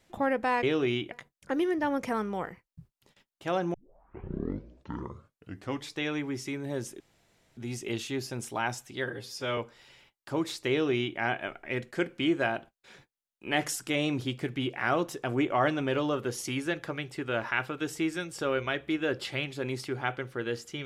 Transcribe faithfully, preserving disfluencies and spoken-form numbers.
quarterback. Staley. I'm even done with Kellen Moore. Kellen Moore. Coach Staley, we've seen his these issues since last year. So Coach Staley, uh, it could be that next game he could be out, and we are in the middle of the season, coming to the half of the season. So it might be the change that needs to happen for this team.